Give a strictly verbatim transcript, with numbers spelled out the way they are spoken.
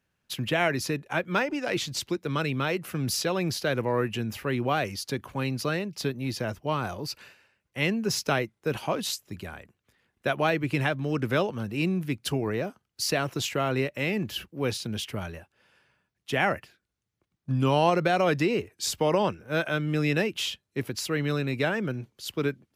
from Jared. He said uh, maybe they should split the money made from selling State of Origin three ways, to Queensland, to New South Wales and the state that hosts the game. That way we can have more development in Victoria, South Australia and Western Australia. Jared, not a bad idea. Spot on. A, a million each if it's three million a game, and split it